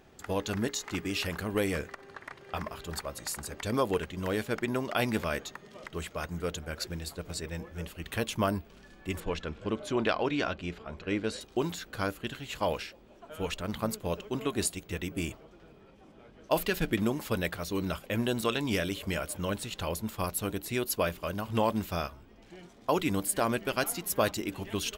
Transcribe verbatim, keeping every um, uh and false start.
Transporte mit D B Schenker Rail. Am achtundzwanzigsten September wurde die neue Verbindung eingeweiht durch Baden-Württembergs Ministerpräsidenten Winfried Kretschmann, den Vorstand Produktion der Audi A G Frank Dreves und Karl Friedrich Rausch, Vorstand Transport und Logistik der D B. Auf der Verbindung von Neckarsulm nach Emden sollen jährlich mehr als neunzigtausend Fahrzeuge C O zwei frei nach Norden fahren. Audi nutzt damit bereits die zweite EcoPlus